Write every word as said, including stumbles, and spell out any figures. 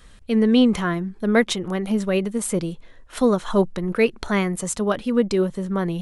In the meantime, the merchant went his way to the city, full of hope and great plans as to what he would do with his money.